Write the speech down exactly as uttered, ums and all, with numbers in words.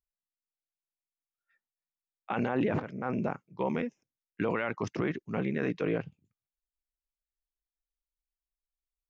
Analia Fernanda Gómez lograr construir una línea editorial.